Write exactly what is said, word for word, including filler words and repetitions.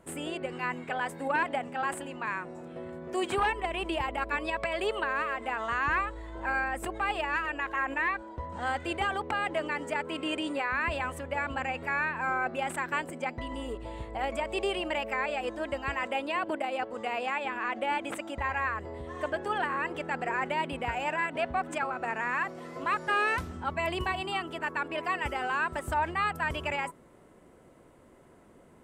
dengan kelas dua dan kelas lima. Tujuan dari diadakannya P lima adalah uh, supaya anak-anak uh, tidak lupa dengan jati dirinya yang sudah mereka uh, biasakan sejak dini. Uh, jati diri mereka yaitu dengan adanya budaya-budaya yang ada di sekitaran. Kebetulan kita berada di daerah Depok, Jawa Barat, maka uh, P lima ini yang kita tampilkan adalah pesona tari kreasi